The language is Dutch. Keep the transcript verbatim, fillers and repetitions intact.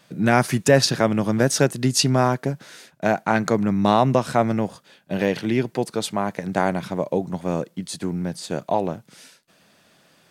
Na Vitesse gaan we nog een wedstrijdeditie maken. Uh, aankomende maandag gaan we nog een reguliere podcast maken. En daarna gaan we ook nog wel iets doen met z'n allen.